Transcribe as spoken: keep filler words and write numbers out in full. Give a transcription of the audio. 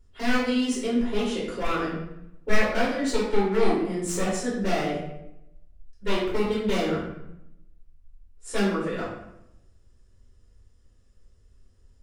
How these impatient climb, while others at the root incessant bay, they quicken down. Somerville.